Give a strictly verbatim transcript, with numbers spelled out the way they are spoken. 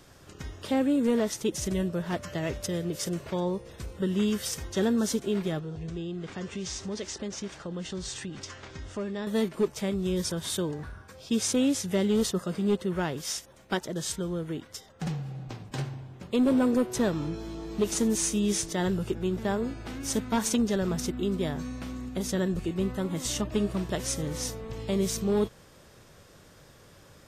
Carey Real Estate Senior Berhad Director Nixon Paul believes Jalan Masjid India will remain the country's most expensive commercial street for another good ten years or so. He says values will continue to rise, but at a slower rate. In the longer term, Nixon sees Jalan Bukit Bintang surpassing Jalan Masjid India, as Jalan Bukit Bintang has shopping complexes and is more